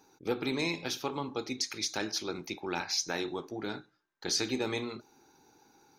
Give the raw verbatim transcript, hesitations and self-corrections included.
De primer es formen petits cristalls lenticulars d'aigua pura que seguidament